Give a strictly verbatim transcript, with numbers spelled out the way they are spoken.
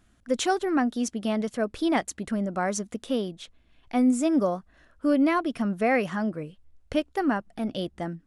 The children monkeys began to throw peanuts between the bars of the cage, and Zingle, who had now become very hungry, picked them up and ate them.